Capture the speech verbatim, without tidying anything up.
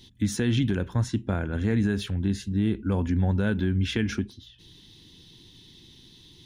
Il s'agit de la principale réalisation décidée lors du mandat de Michel Chauty.